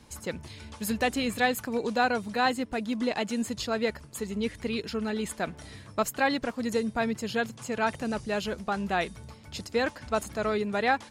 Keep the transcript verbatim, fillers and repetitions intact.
В результате израильского удара в Газе погибли одиннадцать человек, среди них три журналиста. В Австралии проходит День памяти жертв теракта на пляже Бандай. Четверг, двадцать второго января,